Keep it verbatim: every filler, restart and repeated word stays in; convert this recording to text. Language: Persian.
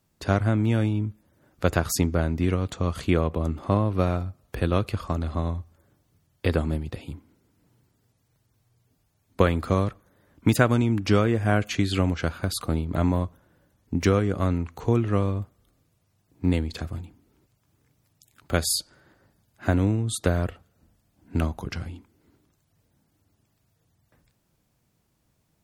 تر هم میاییم و تقسیم بندی را تا خیابانها و پلاک خانه ها ادامه می دهیم. با این کار می توانیم جای هر چیز را مشخص کنیم، اما جای آن کل را نمی توانیم. پس هنوز در ناکجاییم.